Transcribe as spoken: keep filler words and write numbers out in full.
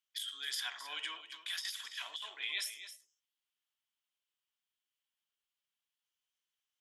su desarrollo. ¿Tú qué has escuchado sobre esto?